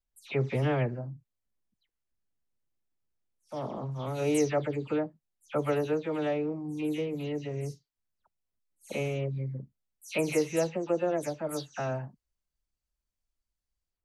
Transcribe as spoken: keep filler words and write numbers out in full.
Qué pena, ¿verdad? Ajá, y esa película, lo peor de todo es que me la digo miles y miles de veces. Eh, ¿En qué ciudad se encuentra la Casa Rosada?